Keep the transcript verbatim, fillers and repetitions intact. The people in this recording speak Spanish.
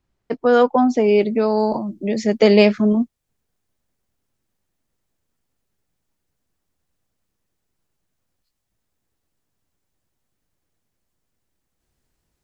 ¿Te puedo conseguir yo, yo ese teléfono?